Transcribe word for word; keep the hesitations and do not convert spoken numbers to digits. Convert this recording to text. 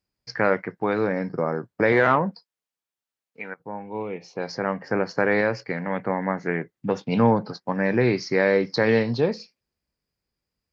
cada vez que puedo entro al playground y me pongo este, a hacer aunque sea las tareas que no me toman más de dos minutos, ponele, y si hay challenges,